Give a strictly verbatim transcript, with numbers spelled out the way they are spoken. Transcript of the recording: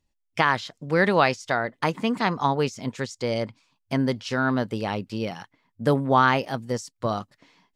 Gosh, where do I start? I think I'm always interested in the germ of the idea, the why of this book.